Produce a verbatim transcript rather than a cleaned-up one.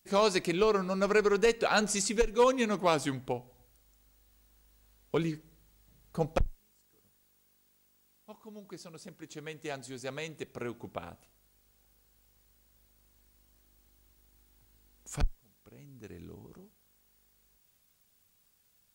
cose che loro non avrebbero detto, anzi si vergognano quasi un po', o li compatiscono, o comunque sono semplicemente ansiosamente preoccupati. Far comprendere loro